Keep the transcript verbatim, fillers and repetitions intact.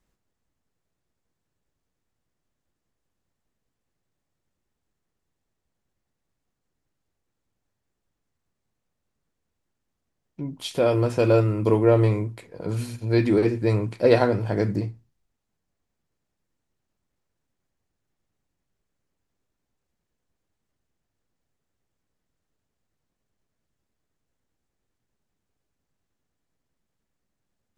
بتشتغل مثلا بروجرامينج، فيديو اديتنج، اي حاجه من الحاجات دي؟